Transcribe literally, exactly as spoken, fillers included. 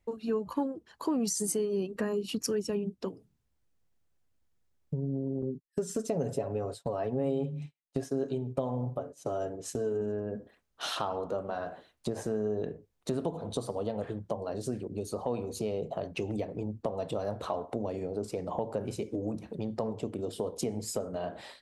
有有空空余时间也应该去做一下运动。嗯，是是这样的讲没有错啊，因为就是运动本身是好的嘛，就是就是不管做什么样的运动啦，就是有有时候有些呃有氧运动啊，就好像跑步啊、游泳这些，然后跟一些无氧运动，就比如说健身啊，